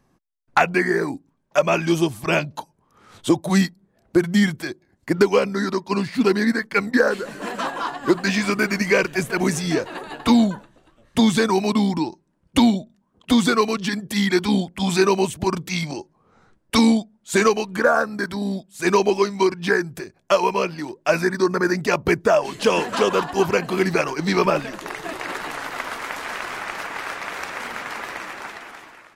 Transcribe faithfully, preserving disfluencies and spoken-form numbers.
Adegeu, Amalio Soffranco. Sono qui per dirti che da quando io ti ho conosciuto la mia vita è cambiata. E ho deciso di dedicarti questa poesia. Tu, tu sei un uomo duro. Tu, tu sei un uomo gentile. Tu, tu sei un uomo sportivo. Tu sei un uomo grande. Tu sei un uomo coinvolgente. Ah, Amalio, a se ritorna a me in chiappa e tavo. Ciao, ciao dal tuo Franco Califano. E viva Amalio.